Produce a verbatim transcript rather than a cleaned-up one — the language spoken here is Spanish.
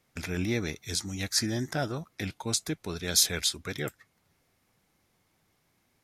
Si el relieve es muy accidentado, el coste podría ser superior.